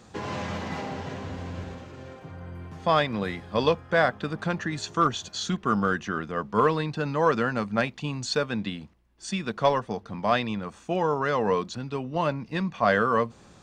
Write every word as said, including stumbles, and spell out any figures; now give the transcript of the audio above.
Finally, a look back to the country's first supermerger, the Burlington Northern of nineteen seventy. See the colorful combining of four railroads into one empire of